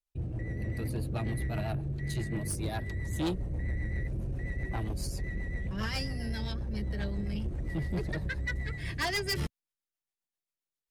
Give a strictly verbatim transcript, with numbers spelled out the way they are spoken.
Entonces vamos para chismosear, ¿sí? Vamos. Ay, no, me traumé. Ha de ser